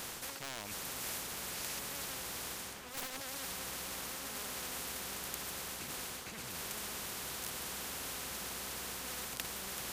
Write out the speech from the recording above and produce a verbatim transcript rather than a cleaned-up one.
Calm.